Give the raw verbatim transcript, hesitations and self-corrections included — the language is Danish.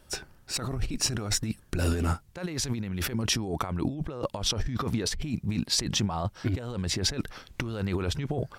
så kan du helt sikkert også lide Bladvenner. Der læser vi nemlig femogtyve år gamle ugeblade, og så hygger vi os helt vildt sindssygt meget. Mm. Jeg hedder Mathias Helt, du hedder Nicolas Nybro,